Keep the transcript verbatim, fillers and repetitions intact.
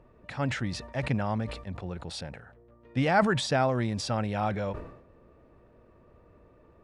country's economic and political center. The average salary in Santiago